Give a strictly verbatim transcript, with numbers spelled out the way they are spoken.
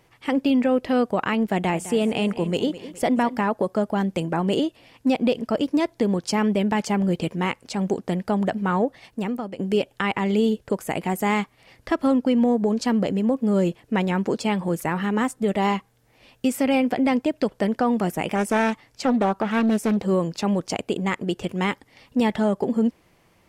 Hãng tin Reuters của Anh và đài C N N của Mỹ dẫn báo cáo của cơ quan tình báo Mỹ, nhận định có ít nhất từ một trăm đến ba trăm người thiệt mạng trong vụ tấn công đẫm máu nhắm vào bệnh viện Al-Ali thuộc dải Gaza, thấp hơn quy mô bốn trăm bảy mươi mốt người mà nhóm vũ trang Hồi giáo Hamas đưa ra. Israel vẫn đang tiếp tục tấn công vào dải Gaza, trong đó có hai mươi dân thường trong một trại tị nạn bị thiệt mạng. Nhà thờ cũng hứng